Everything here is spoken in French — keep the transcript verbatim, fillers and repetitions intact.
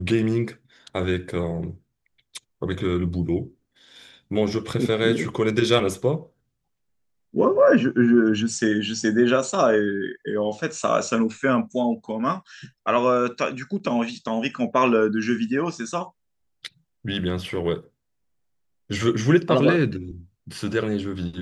gaming avec, euh, avec le, le boulot. Mon jeu préféré, tu Ok. le connais déjà, n'est-ce pas? Ouais, ouais, je, je, je sais, je sais déjà ça. Et, et en fait, ça, ça nous fait un point en commun. Alors, euh, t'as- du coup, tu as envie, t'as envie qu'on parle de jeux vidéo, c'est ça? Oui, bien sûr, ouais. Je, veux- je voulais te Alors, euh, parler de, de ce dernier jeu vidéo